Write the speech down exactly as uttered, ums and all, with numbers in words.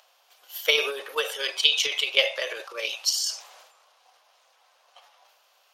favored with her teacher to get better grades.